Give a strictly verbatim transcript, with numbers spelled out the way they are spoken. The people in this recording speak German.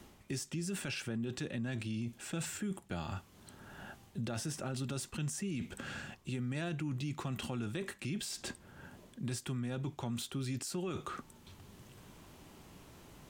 ist diese verschwendete Energie verfügbar. Das ist also das Prinzip. Je mehr du die Kontrolle weggibst, desto mehr bekommst du sie zurück.